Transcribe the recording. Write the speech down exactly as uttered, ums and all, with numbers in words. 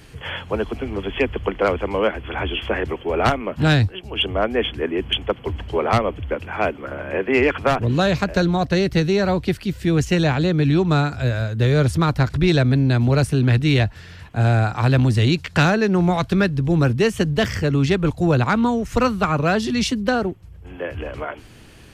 وانا كنت نسمع في سيادتك قلت راه ثم واحد في الحجر الصحي بالقوى العامه نجموش ما عندناش الاليات باش نطبقوا بالقوى العامه بطبيعه الحال. هذه يخضع والله حتى المعطيات هذه راهو كيف كيف في وسائل الاعلام اليوم. داير سمعتها قبيله من مراسل المهديه آه على موزايك قال انه معتمد بومرداس تدخل وجاب القوى العامه وفرض على الراجل يشد داره. لا لا ما عندي